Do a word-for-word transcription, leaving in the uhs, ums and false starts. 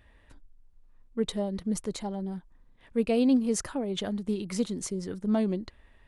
returned Mister Challoner, regaining his courage under the exigencies of the moment.